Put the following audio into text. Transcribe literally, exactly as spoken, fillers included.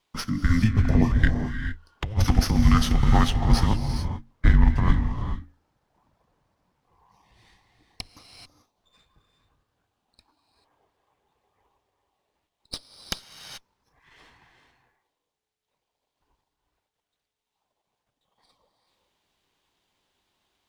Pues entendí como de que todo está pasando en eso, no en su casa, es brutal.